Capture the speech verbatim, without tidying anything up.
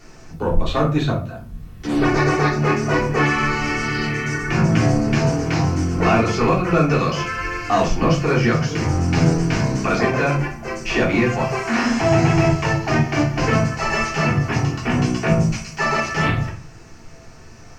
Proppassat dissabte. Barcelona noranta-dos. Els nostres jocs. Presenta Xavier Font.